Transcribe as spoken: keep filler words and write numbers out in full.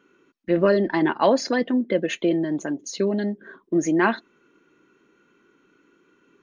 Wir wollen eine Ausweitung der bestehenden Sanktionen, um sie nach